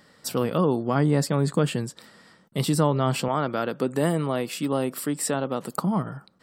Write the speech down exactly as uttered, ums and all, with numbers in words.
for like, oh, why are you asking all these questions? And she's all nonchalant about it. But then, like, she, like, freaks out about the car.